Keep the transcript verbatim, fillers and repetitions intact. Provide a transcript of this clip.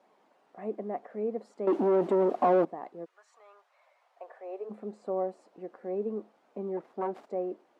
right? In that creative state, you are doing all of that. You're listening and creating from source. You're creating in your flow state